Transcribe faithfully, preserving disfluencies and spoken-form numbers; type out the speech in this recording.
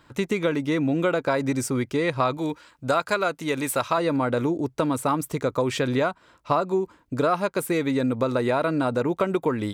ಅತಿಥಿಗಳಿಗೆ ಮುಂಗಡ ಕಾಯ್ದಿರಿಸುವಿಕೆ ಹಾಗೂ ದಾಖಲಾತಿಯಲ್ಲಿ ಸಹಾಯ ಮಾಡಲು ಉತ್ತಮ ಸಾಂಸ್ಥಿಕ ಕೌಶಲ್ಯ ಹಾಗೂ ಗ್ರಾಹಕ ಸೇವೆಯನ್ನು ಬಲ್ಲ ಯಾರನ್ನಾದರೂ ಕಂಡುಕೊಳ್ಳಿ.